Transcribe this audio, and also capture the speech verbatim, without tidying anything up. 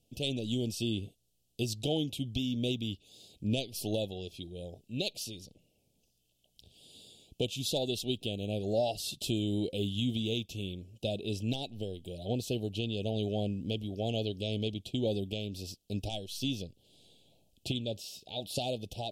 maintain that U N C is going to be maybe next level, if you will, next season. But you saw this weekend in a loss to a U V A team that is not very good. I want to say Virginia had only won maybe one other game, maybe two other games this entire season. Team that's outside of the top